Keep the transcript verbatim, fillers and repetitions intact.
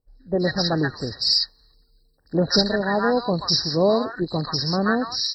de los andaluces. Los que han regado con su sudor y con sus manos